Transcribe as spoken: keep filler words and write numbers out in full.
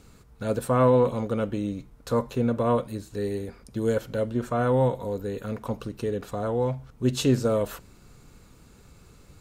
Now the firewall I'm going to be talking about is the U F W firewall, or the uncomplicated firewall, which is a